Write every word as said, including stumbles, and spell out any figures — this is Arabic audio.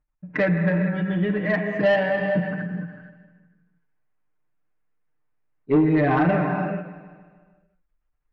كذب من غير إحساس. إيه عرب